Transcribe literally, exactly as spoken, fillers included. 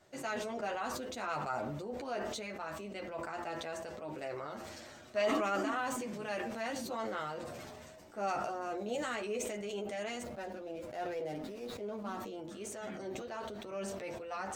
Să ajungă la Suceava după ce va fi deblocată această problemă, pentru a da asigurări personal că uh, mina este de interes pentru Ministerul Energiei și nu va fi închisă, în ciuda tuturor speculațiilor